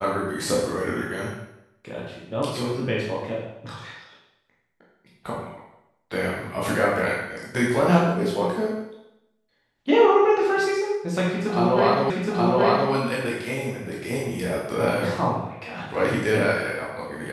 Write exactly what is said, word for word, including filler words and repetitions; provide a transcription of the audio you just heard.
Never be separated again. Got you. No, so it's a baseball cap. Come on. Damn, I forgot that. Did Glenn have a baseball cap? Yeah, remember the first season? It's like Pizza Delivery. I know, I know, Pizza I know, I know in, in the game, in the game he had that. Oh my god. But he did have, I'm not gonna